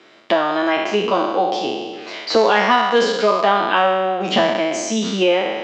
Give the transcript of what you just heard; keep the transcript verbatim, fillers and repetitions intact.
down and I click on OK. So I have this drop down arrow which I can see here